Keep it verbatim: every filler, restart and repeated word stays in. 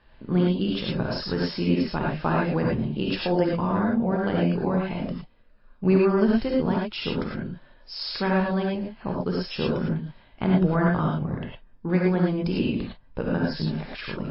Each of us was seized by five women, each holding arm or leg or head. We were lifted like children, straddling helpless children, and borne onward, wriggling indeed, but most ineffectually.